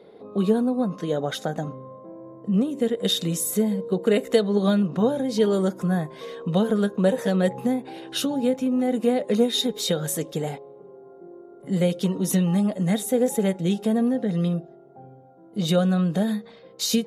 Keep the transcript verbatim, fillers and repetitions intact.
Уянуын тоя башладым. Нидер эшлисе, күкрәктә булган бар җылылыкны, барлык мәрхәмәтне шул ятимнәргә өләшеп чыгасы килә. Ләкин үземнең нәрсәгә сәләтле икәнемне белмим. Җанымда